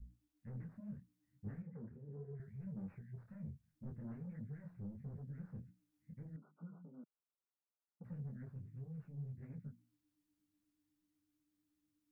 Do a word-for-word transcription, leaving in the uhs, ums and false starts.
And guess what? Now you can paint over your hand and stay with the name address from each progressive. And you're constantly progressive how much you want to pay for